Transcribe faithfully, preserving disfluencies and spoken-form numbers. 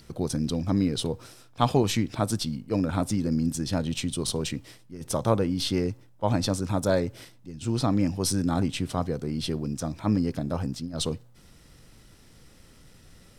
的过程中，他们也说他后续他自己用了他自己的名字下去去做搜寻，也找到了一些包含像是他在脸书上面或是哪里去发表的一些文章，他们也感到很惊讶，说